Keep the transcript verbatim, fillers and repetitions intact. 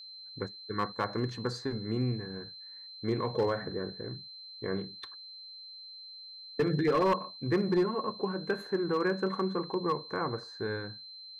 بس ما بتعتمدش بس مين آه، مين اقوى واحد يعني، فاهم يعني. ديمبلي اه ديمبلي اه اقوى هداف في الدوريات الخمسه الكبرى وبتاع، بس